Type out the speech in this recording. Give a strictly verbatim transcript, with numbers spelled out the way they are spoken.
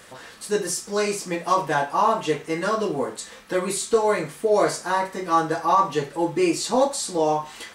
to the displacement of that object. In other words, the restoring force acting on the object obeys Hooke's law